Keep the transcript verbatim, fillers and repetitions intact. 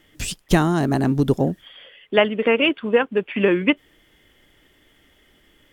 Depuis quand, Mme Boudreau? La librairie est ouverte depuis le huit